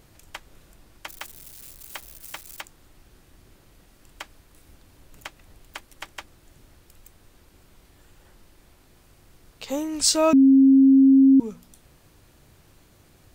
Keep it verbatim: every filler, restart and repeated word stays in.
King Sog.